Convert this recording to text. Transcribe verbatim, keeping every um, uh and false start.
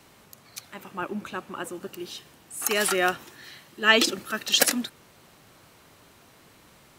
einfach mal umklappen. Also wirklich sehr, sehr leicht und praktisch zum